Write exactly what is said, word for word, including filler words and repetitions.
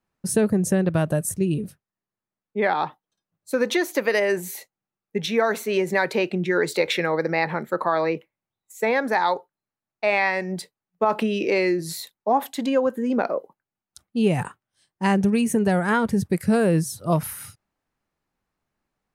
was so concerned about that sleeve. Yeah. So the gist of it is the G R C has now taken jurisdiction over the manhunt for Karli. Sam's out, and Bucky is off to deal with Zemo. Yeah. And the reason they're out is because of